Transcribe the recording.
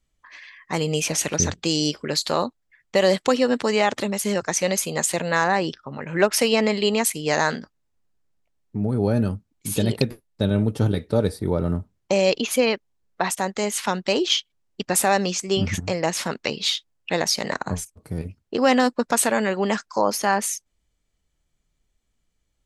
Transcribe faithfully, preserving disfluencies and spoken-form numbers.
al inicio hacer los Sí. artículos, todo. Pero después yo me podía dar tres meses de vacaciones sin hacer nada y como los blogs seguían en línea, seguía dando. Muy bueno. Y tenés Sí, que tener muchos lectores igual, ¿o no? eh, hice bastantes fanpage y pasaba mis links Ujú. en las fanpage relacionadas. Ok. Y bueno, después pasaron algunas cosas